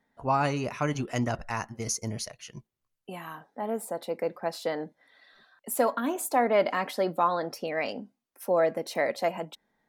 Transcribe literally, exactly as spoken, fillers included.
Why, how did you end up at this intersection? Yeah, that is such a good question. So I started actually volunteering for the church. I had